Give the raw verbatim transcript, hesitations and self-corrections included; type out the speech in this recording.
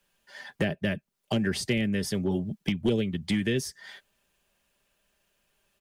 that that understand this and will be willing to do this.